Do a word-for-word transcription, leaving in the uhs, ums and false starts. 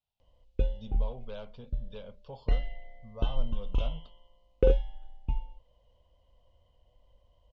Die Bauwerke der Epoche waren nur dank